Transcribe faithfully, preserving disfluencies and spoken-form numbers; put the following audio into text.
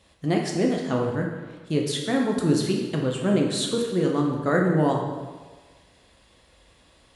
The next minute, however, he had scrambled to his feet and was running swiftly along the garden wall.